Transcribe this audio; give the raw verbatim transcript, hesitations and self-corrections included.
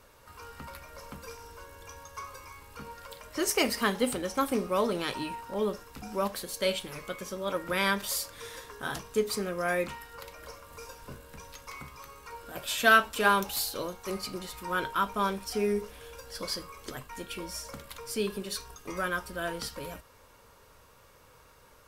So this game's kind of different. There's nothing rolling at you. All the rocks are stationary, but there's a lot of ramps, uh, dips in the road, like sharp jumps or things you can just run up onto. There's also like ditches, so you can just run up to those. But yeah.